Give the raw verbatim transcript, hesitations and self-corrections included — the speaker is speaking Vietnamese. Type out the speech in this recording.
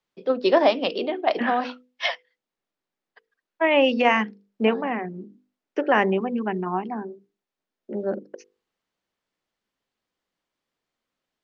Tôi chỉ có thể nghĩ đến vậy thôi. Ây da! Nếu Ừm. mà tức là nếu mà như bà nói là, ờ